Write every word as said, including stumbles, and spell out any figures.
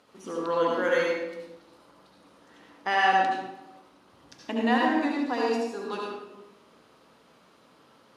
It's really pretty. Um, another good place to look